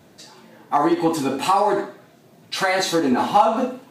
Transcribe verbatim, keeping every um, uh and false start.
are equal to the power transferred in the hub